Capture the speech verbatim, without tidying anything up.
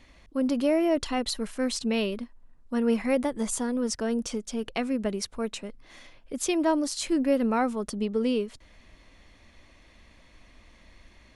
When daguerreotypes were first made, when we heard that the sun was going to take everybody's portrait, it seemed almost too great a marvel to be believed.